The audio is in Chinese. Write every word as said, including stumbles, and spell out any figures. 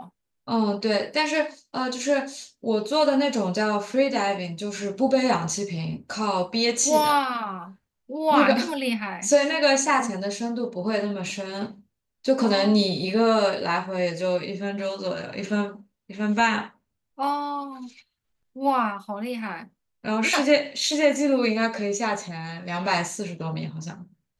嗯，对，但是呃，就是我做的那种叫 free diving，就是不背氧气瓶，靠憋气的哇哇，那个，这么厉害！所以那个下潜的深度不会那么深，就可能你哦一个来回也就一分钟左右，一分一分半。哦，哇，好厉害！然后世那界世界纪录应该可以下潜两百四十多米，好像。